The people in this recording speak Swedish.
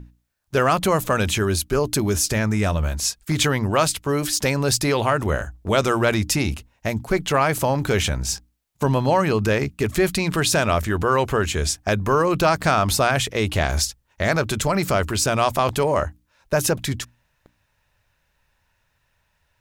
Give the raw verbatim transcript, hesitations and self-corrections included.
Their outdoor furniture is built to withstand the elements, featuring rust-proof stainless steel hardware, weather-ready teak, and quick-dry foam cushions. For Memorial Day, get fifteen percent off your Burrow purchase at burrow dot com slash acast and up to twenty-five percent off outdoor. That's up to... T-